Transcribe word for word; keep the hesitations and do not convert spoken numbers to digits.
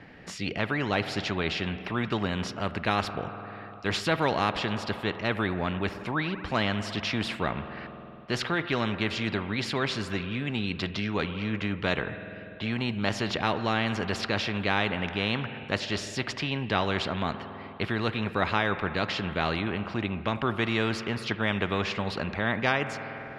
See every life situation through the lens of the gospel. There's several options to fit everyone with three plans to choose from. This curriculum gives you the resources that you need to do what you do better. Do you need message outlines, a discussion guide, and a game? That's just sixteen dollars a month. If you're looking for a higher production value, including bumper videos, Instagram devotionals, and parent guides,